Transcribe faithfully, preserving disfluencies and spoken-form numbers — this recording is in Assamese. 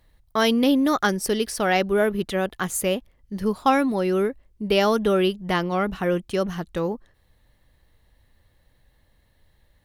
অন্যান্য আঞ্চলিক চৰাইবোৰৰ ভিতৰত আছে ধূসৰ ময়ূৰ, দেও ডঁৰিক, ডাঙৰ ভাৰতীয় ভাটৌ